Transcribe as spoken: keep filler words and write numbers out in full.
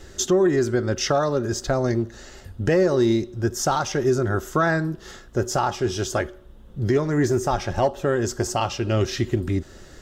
The story has been that Charlotte is telling Bayley that Sasha isn't her friend, that Sasha is just like, the only reason Sasha helps her is because Sasha knows she can beat.